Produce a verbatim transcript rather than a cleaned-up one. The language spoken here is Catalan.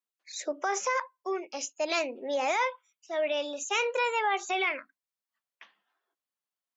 Suposa un excel·lent mirador sobre el centre de Barcelona.